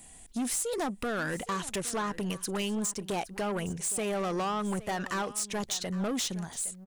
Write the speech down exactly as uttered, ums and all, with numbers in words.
You've seen a bird, after flapping its wings to get going, sail along with them outstretched and motionless.